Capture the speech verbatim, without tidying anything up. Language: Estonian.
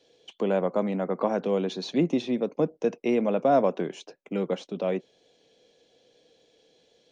Põleva kaminaga kahetoolises sviidis viivad mõtted eemale päevatööst, lõõgastuda aitab.